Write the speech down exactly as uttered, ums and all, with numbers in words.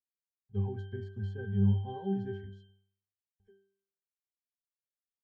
the host basically said, you know, on all these issues,